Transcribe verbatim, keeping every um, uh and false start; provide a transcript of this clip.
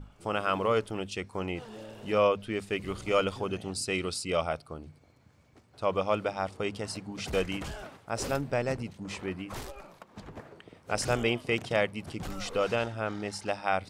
تلفن همراهتون رو چک کنید یا توی فکر و خیال خودتون سیر و سیاحت کنید. تا به حال به حرفای کسی گوش دادید؟ اصلا بلدید گوش بدید؟ اصلا به این فکر کردید که گوش دادن هم مثل حرف